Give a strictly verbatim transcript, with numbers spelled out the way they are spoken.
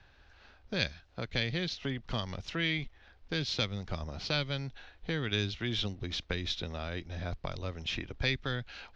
There. Okay, here's three comma three. There's seven comma seven. Here it is, reasonably spaced in an eight and a half by eleven sheet of paper.